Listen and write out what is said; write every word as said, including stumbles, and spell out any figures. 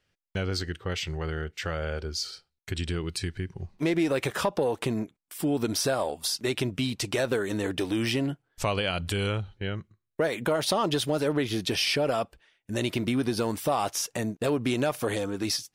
That is a good question, whether a triad is... Could you do it with two people? Maybe like a couple can fool themselves. They can be together in their delusion. Folie à deux, yeah. Right. Garcon just wants everybody to just shut up, and then he can be with his own thoughts, and that would be enough for him, at least